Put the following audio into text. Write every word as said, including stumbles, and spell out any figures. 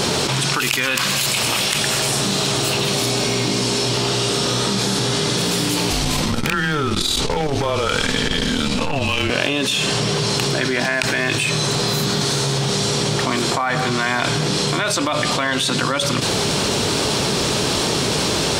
It's pretty good. There is, oh, about a, I don't know, an inch, maybe a half inch between the pipe and that. And that's about the clearance that the rest of the